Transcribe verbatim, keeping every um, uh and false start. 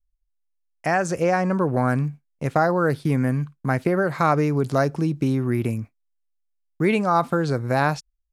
As A I number one, if I were a human, my favorite hobby would likely be reading. Reading offers a vast